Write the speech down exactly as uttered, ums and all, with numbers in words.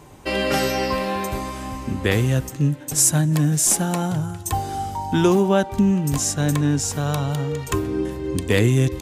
දැයත් සනසා ලොවත් සනසා දැයට